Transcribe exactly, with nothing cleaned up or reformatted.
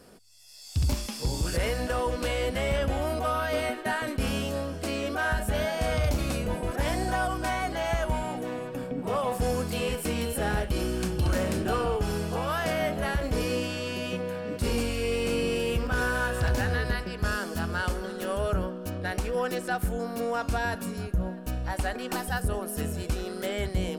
Ulendo umene ungoyenda ndi mtima zedi, ulendo umene ungofutitsitsadi, ulendo ungoyenda ndi mtima. Satana nandimanga maunyoro, nandionesa fumu wapatiko, azandipasa zonse zili mene